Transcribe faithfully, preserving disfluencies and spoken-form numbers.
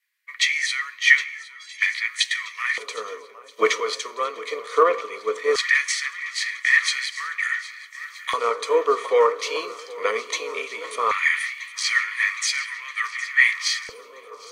G's earned Junior sentenced to a life term, which was to run concurrently with his death sentence in Pence's murder. On October fourteenth, nineteen eighty-five, Zern and several other inmates